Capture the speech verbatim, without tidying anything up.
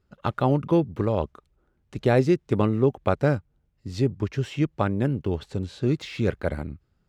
Account گوٚو block تکیاز تمن لوٚگ پتاہ ز بہٕ چھس یہ پننین دوستن سۭتۍ شیئر کران۔